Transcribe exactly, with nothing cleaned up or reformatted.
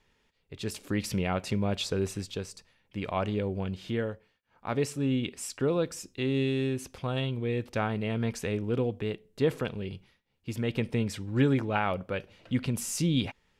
It just freaks me out too much. So this is just the audio one here. Obviously, Skrillex is playing with dynamics a little bit differently. He's making things really loud, but you can see